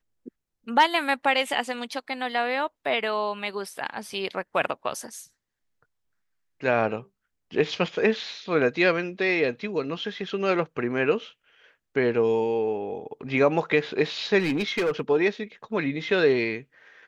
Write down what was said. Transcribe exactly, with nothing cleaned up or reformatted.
Vale, me parece, hace mucho que no la veo, pero me gusta, así recuerdo cosas. Claro. Es, bast- es relativamente antiguo. No sé si es uno de los primeros, pero digamos que es, es el inicio, se podría decir que es como el inicio